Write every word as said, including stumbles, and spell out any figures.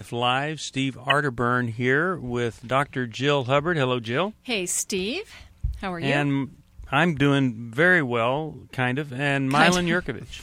Live, Steve Arterburn here with Doctor Jill Hubbard. Hello, Jill. Hey, Steve. How are you? And I'm doing very well, kind of. And Mylan Yurkovich.